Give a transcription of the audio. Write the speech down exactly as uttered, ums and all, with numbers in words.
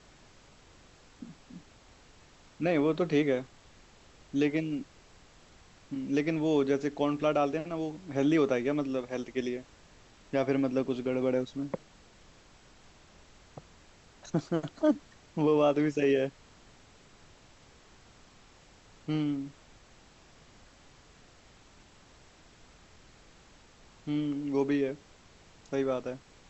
नहीं वो तो ठीक है, लेकिन लेकिन वो जैसे कॉर्नफ्लावर डालते हैं ना, वो हेल्दी होता है क्या, मतलब हेल्थ के लिए, या फिर मतलब कुछ गड़बड़ है उसमें? वो बात भी सही है। हम्म। हम्म, वो भी है। सही बात है।